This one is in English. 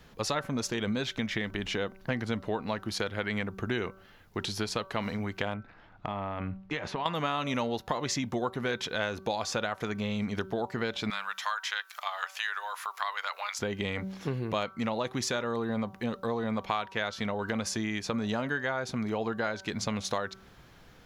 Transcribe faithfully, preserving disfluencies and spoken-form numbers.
Aside from the State of Michigan Championship, I think it's important, like we said, heading into Purdue, which is this upcoming weekend. Um, yeah, so on the mound, you know, we'll probably see Borkovich, as Boss said after the game, either Borkovich and then Ratarczyk or Theodore for probably that Wednesday game. Mm-hmm. But, you know, like we said earlier in the earlier in the podcast, you know, we're going to see some of the younger guys, some of the older guys getting some starts.